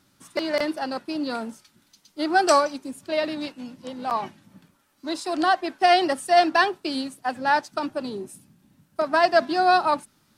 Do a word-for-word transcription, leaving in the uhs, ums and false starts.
feelings, and opinions, even though it is clearly written in law. We should not be paying the same bank fees as large companies. Provide the Bureau of